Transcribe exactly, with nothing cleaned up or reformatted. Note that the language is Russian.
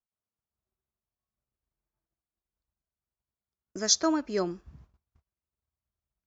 за что мы пьем